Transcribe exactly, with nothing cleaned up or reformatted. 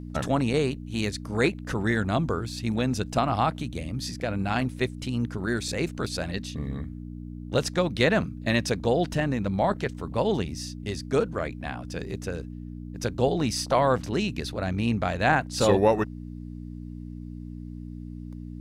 twenty-eight. He has great career numbers. He wins a ton of hockey games. He's got a nine fifteen career save percentage. Mm-hmm. Let's go get him. And it's a goaltending. The market for goalies is good right now. It's a it's a it's a goalie starved league is what I mean by that. So, so what would